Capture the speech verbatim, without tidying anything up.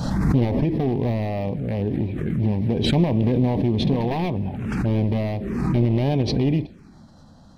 you know, people, uh, uh, you know, some of them didn't know if he was still alive or not. And, uh, and the man is eighty.